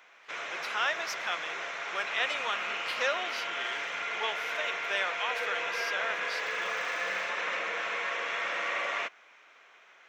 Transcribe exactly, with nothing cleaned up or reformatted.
The time is coming when anyone who kills you will think they are offering a service to God.